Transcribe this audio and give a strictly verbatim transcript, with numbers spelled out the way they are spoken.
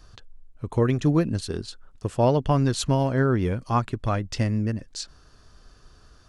According to witnesses, the fall upon this small area occupied ten minutes.